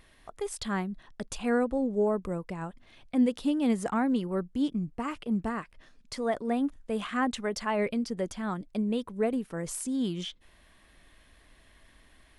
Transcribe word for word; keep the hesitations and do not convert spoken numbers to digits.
This time, a terrible war broke out, and the king and his army were beaten back and back, till at length they had to retire into the town and make ready for a siege.